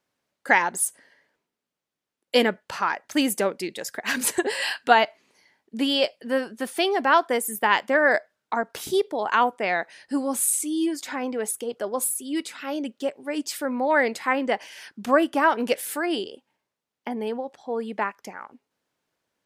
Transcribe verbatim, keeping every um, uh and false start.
crabs in a pot. Please don't do just crabs. But the the the thing about this is that there are, are people out there who will see you trying to escape, that will see you trying to get reach for more and trying to break out and get free, and they will pull you back down.